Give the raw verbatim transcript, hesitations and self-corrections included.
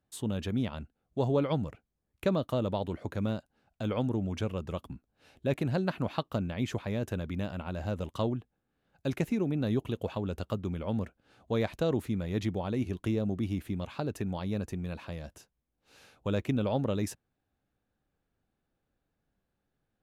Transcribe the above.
يخصنا جميعا وهو العمر. كما قال بعض الحكماء: العمر مجرد رقم. لكن هل نحن حقا نعيش حياتنا بناء على هذا القول؟ الكثير منا يقلق حول تقدم العمر ويحتار فيما يجب عليه القيام به في مرحلة معينة من الحياة، ولكن العمر ليس